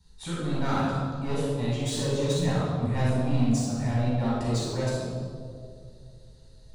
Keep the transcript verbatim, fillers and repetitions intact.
Certainly not, if, as you said just now, you have the means of having Dantes arrested.